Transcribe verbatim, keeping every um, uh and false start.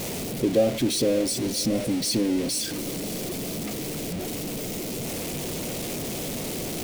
The doctor says it's nothing serious.